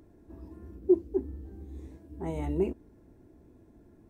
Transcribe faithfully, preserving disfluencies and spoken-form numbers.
Ayan, may